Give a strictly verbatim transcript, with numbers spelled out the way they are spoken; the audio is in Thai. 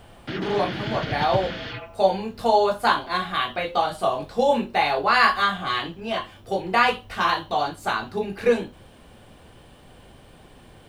รวมทั้งหมดแล้วผมโทรสั่งอาหารไปตอนสองทุ่มแต่ว่าอาหารเนี่ยผมได้ทานตอนสามทุ่มครึ่ง